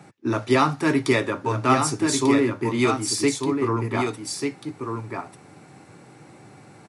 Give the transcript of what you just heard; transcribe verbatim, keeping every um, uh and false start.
La pianta richiede abbondanza di sole e periodi secchi prolungati.